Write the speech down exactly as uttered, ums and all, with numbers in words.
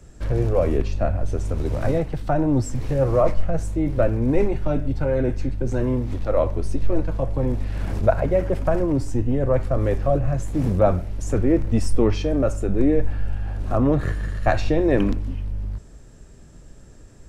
خیلی رایج‌تر هست استفاده کنید. اگر که فن موسیقی راک هستید و نمیخواید گیتار الکتریک بزنید، گیتار آکوستیک رو انتخاب کنید. و اگر که فن موسیقی راک و متال هستید و صدای دیستورشن و صدای همون خشن